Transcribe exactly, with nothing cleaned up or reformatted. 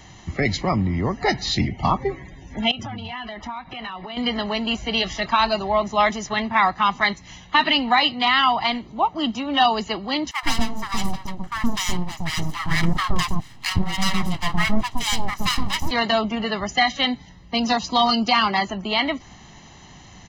Craig's from New York. Good to see you, Poppy. Hey, Tony, yeah, they're talking uh, wind in the windy city of Chicago, the world's largest wind power conference, happening right now. And what we do know is that wind turbines here, though, due to the recession, things are slowing down. As of the end of